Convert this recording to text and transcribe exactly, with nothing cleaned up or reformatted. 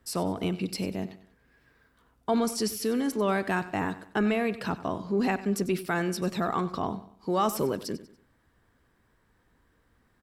soul amputated. Almost as soon as Laura got back, a married couple who happened to be friends with her uncle, who also lived in